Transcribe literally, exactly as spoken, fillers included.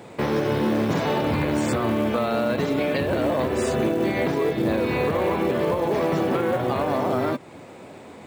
Somebody else would have broken both of her arms.